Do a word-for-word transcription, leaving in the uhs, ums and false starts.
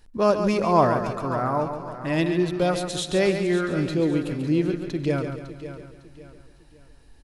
But we are at the corral, and it is best to stay here until we can leave it together.